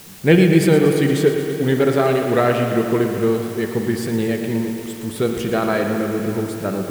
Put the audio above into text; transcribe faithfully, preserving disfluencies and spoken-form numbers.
Nelíbí se mi prostě, když se univerzálně uráží kdokoliv, kdo jakoby se nějakým způsobem přidá na jednu nebo druhou stranu.